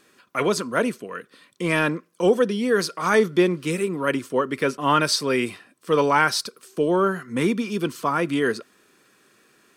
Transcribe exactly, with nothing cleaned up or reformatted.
I wasn't ready for it. And over the years, I've been getting ready for it because honestly, for the last four, maybe even five years,